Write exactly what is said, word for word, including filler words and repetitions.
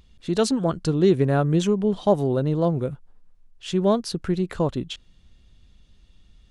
She doesn't want to live in our miserable hovel any longer. She wants a pretty cottage.